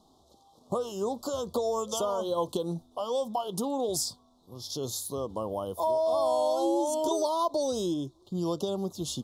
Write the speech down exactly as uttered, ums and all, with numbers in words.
Hey, you can't go in there. Sorry, Oaken. I love my doodles. It's just uh, my wife. Oh, oh, he's globbly. Can you look at him with your sheep?